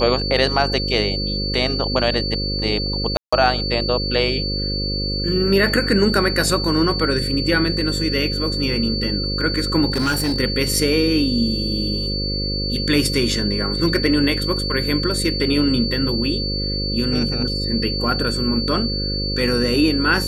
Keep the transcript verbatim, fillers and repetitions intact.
juegos, ¿eres más de que de Nintendo? Bueno, ¿eres de, de computadora, Nintendo, Play? Mira, creo que nunca me he casado con uno, pero definitivamente no soy de Xbox ni de Nintendo. Creo que es como que más entre P C y, y PlayStation, digamos. Nunca he tenido un Xbox, por ejemplo. Sí he tenido un Nintendo Wii y un uh-huh. Nintendo sesenta y cuatro, es un montón. Pero de ahí en más,